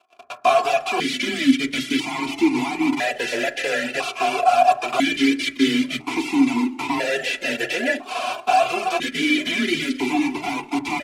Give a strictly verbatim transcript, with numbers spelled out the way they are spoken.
Uh, we have two experiences at the Harvard Writing Lab as a lecturer in history uh, at the graduate school at Christendom College in Virginia. Uh, who the Andy has presented uh,